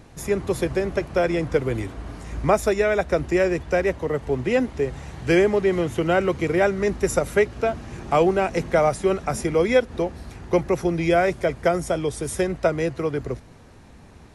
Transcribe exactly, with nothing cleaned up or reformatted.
ciento setenta hectáreas a intervenir. Más allá de las cantidades de hectáreas correspondientes, debemos dimensionar lo que realmente se afecta a una excavación a cielo abierto con profundidades que alcanzan los sesenta metros de profundidad.